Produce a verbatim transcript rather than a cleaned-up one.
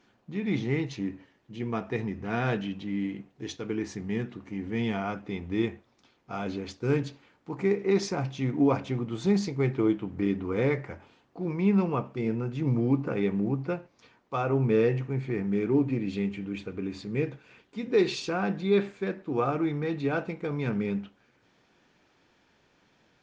Dirigente de maternidade, de estabelecimento que venha a atender a gestante, porque esse artigo, o artigo duzentos e cinquenta e oito B do ECA culmina uma pena de multa, aí é multa, para o médico, enfermeiro ou dirigente do estabelecimento que deixar de efetuar o imediato encaminhamento